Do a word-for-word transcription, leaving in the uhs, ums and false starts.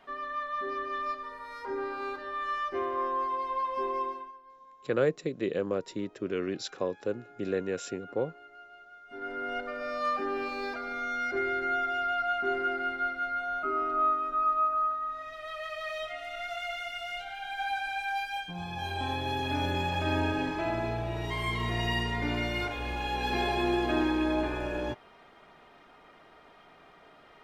Can I take the M R T to the Ritz-Carlton, Millenia, Singapore?